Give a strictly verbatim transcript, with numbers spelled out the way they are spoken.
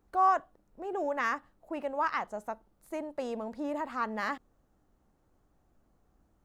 ก็ไม่รู้นะคุยกันว่าอาจจะสักสิ้นปีมั้งพี่ถ้าทันนะ